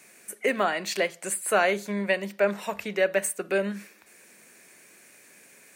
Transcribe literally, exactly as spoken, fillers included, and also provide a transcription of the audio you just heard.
Es ist immer ein schlechtes Zeichen, wenn ich beim Hockey der Beste bin.